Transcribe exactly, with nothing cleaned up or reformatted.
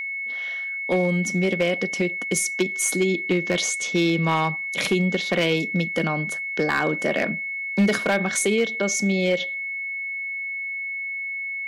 Und wir werden heute ein bisschen über das Thema kinderfrei miteinander plaudern. Und ich freue mich sehr, dass wir